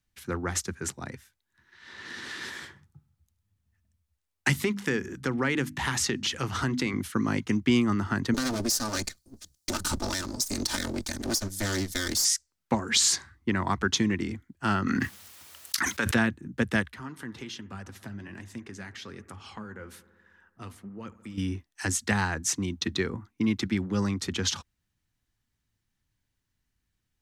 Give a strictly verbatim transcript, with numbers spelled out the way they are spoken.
for the rest of his life. I think the the rite of passage of hunting for Mike and being on the hunt, and by the way, we saw like a couple animals the entire weekend. It was a very, very sparse, you know, opportunity. Um, but that but that confrontation by the feminine, I think, is actually at the heart of of what we as dads need to do. You need to be willing to just